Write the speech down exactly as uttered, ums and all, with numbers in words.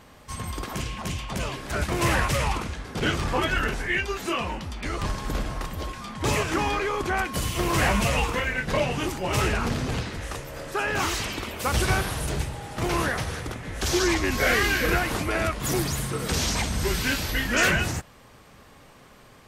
This fighter is in the zone! I'm almost ready to call this one! Screaming hey, nightmare booster! Would this be the end?